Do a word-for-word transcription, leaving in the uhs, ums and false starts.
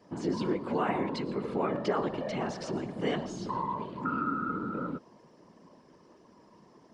is required to perform delicate tasks like this.